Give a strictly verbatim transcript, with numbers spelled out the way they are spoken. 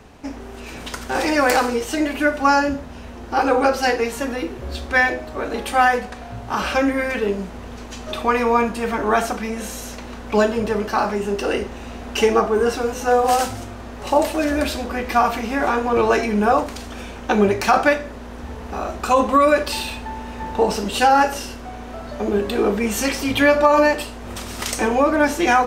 Uh, anyway, on the signature blend, on the website they said they spent, or they tried one hundred twenty-one different recipes, blending different coffees until they came up with this one. So uh, hopefully there's some good coffee here. I'm going to let you know. I'm going to cup it, uh, cold brew it, pull some shots. I'm going to do a V sixty drip on it, and we're going to see how